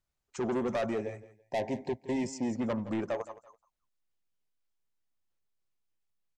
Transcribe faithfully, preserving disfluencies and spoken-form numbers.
चुक भी बता दिया जाए ताकि तुम भी इस चीज की गंभीरता को समझो।